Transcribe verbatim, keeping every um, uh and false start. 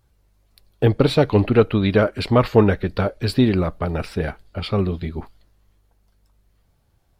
Enpresak konturatu dira smartphoneak eta ez direla panazea, azaldu digu.